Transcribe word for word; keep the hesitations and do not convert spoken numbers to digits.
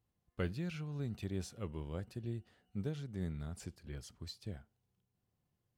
поддерживала интерес обывателей даже двенадцать лет спустя.